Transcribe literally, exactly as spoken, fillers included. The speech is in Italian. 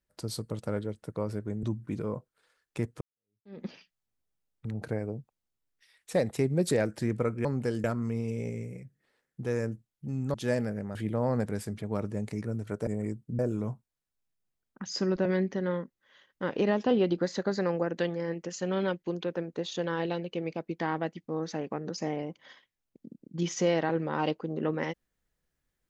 so sopportare certe cose, quindi dubito che po- Mm. non credo. Senti, e invece altri programmi degli anni del non genere, ma filone, per esempio, guardi anche il Grande Fratello, è bello? Assolutamente no. No, in realtà io di queste cose non guardo niente, se non appunto Temptation Island che mi capitava, tipo, sai, quando sei di sera al mare, quindi lo metti.